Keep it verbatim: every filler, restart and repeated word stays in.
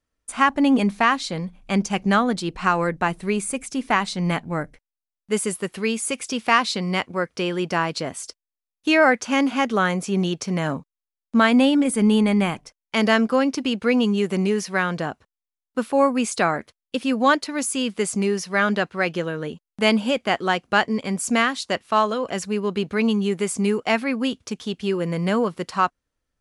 happening in fashion and technology powered by three sixty Fashion Network. This is the three sixty Fashion Network Daily Digest. Here are ten headlines you need to know. My name is Anina Net, and I'm going to be bringing you the news roundup. Before we start, if you want to receive this news roundup regularly, then hit that like button and smash that follow, as we will be bringing you this new every week to keep you in the know of the top